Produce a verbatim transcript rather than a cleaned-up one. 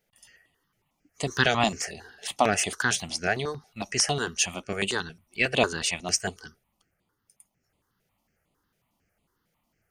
Temperamenty spala się w każdym zdaniu, napisanym czy wypowiedzianym, i odradza się w następnym.